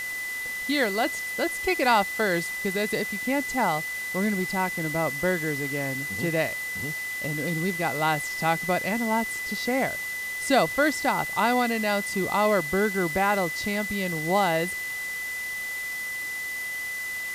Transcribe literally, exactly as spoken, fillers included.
Here, let's let's kick it off first, because as if you can't tell, we're going to be talking about burgers again mm-hmm. today. Mm-hmm. And, and we've got lots to talk about and lots to share. So first off, I want to announce who our burger battle champion was.